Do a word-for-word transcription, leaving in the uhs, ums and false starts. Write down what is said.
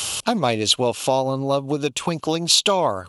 I might as well fall in love with a twinkling star.